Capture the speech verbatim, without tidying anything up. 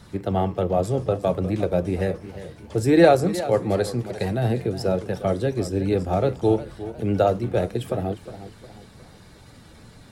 की तमाम परवाज़ों पर पाबंदी लगा दी है। वज़ीर आज़म स्कॉट मॉरिसन का कहना है कि वज़ारत ख़ारजा के ज़रिए भारत को इमदादी पैकेज फराहम